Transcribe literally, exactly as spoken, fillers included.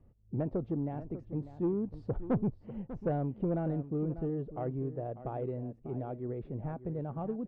Mental gymnastics ensued. Some, some QAnon influencers argued that Biden's inauguration happened in a Hollywood